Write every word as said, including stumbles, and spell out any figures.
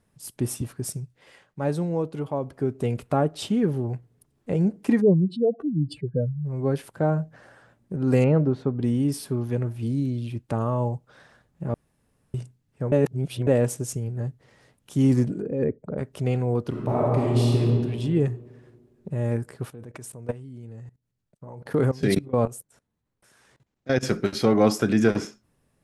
específico, assim. Mas um outro hobby que eu tenho que tá ativo é incrivelmente geopolítica, cara. Eu gosto de ficar lendo sobre isso, vendo vídeo e tal. Realmente me interessa, assim, né? Que, é, é que nem no outro papo que a gente teve outro dia, é, que eu falei da questão da R I, né? Algo que eu realmente Sim. gosto. É, se a pessoa gosta ali de